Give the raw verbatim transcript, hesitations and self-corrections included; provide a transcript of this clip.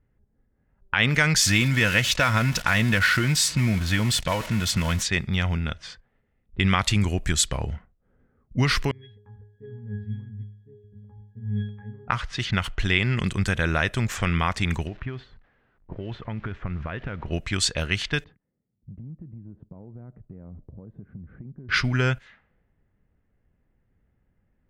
Eingangs sehen wir rechter Hand einen der schönsten Museumsbauten des neunzehnten Jahrhunderts, den Martin-Gropius-Bau. Ursprünglich achtzehnhunderteinundachtzig nach Plänen und unter der Leitung von Martin Gropius, Großonkel von Walter Gropius, errichtet, diente dieses Bauwerk der preußischen Schinkelschule